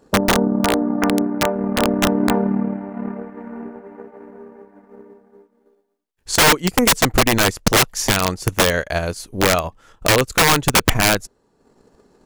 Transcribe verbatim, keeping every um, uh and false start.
So you can get some pretty nice pluck sounds there as well. Uh, let's go on to the pads.